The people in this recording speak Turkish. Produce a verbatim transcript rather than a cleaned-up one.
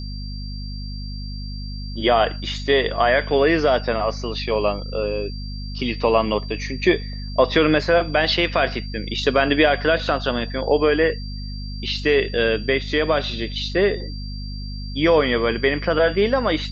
Ya işte ayak olayı zaten asıl şey olan e, kilit olan nokta. Çünkü atıyorum mesela ben şey fark ettim. İşte ben de bir arkadaş antrenman yapıyorum. O böyle işte e, beş C'ye başlayacak işte. İyi oynuyor böyle. Benim kadar değil ama işte